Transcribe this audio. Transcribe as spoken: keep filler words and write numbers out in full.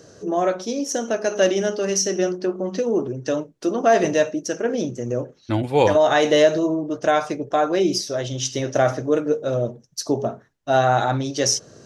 moro aqui em Santa Catarina, tô recebendo teu conteúdo, então tu não vai vender a pizza para mim, entendeu? Não vou. Então a ideia do, do tráfego pago é isso. A gente tem o tráfego, orga- ah, desculpa, a, a mídia